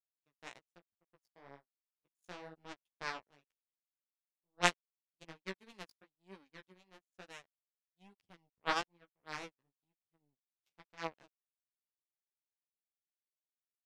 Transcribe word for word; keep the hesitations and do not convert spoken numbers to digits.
that it's so purposeful. It's so much about like what you know. You're doing this for you. You're doing this so that you can broaden your horizons. You can check out a